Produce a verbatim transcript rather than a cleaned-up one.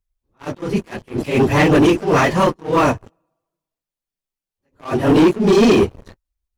ตัวที่กัดเก่งๆแพงกว่านี้ตั้งหลายเท่าตัวแต่ก่อนแถวนี้ก็มี